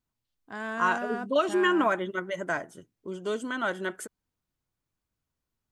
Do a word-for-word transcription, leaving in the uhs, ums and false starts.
Ah, os Ah, dois tá. menores, na verdade. Os dois menores, né? Porque